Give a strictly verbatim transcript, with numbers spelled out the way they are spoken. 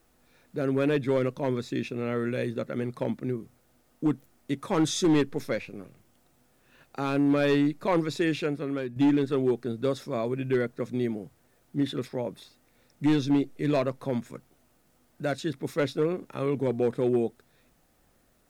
than when I join a conversation and I realize that I'm in company with a consummate professional. And my conversations and my dealings and workings thus far with the director of NEMO, Michelle Frobs, gives me a lot of comfort that she's professional and will go about her work